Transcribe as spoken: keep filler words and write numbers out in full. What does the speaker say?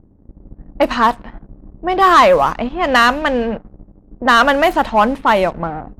ไอ้พัดไม่ได้วะไอ้เหี้ยน้ำมันน้ำมันไม่สะท้อนไฟออกมา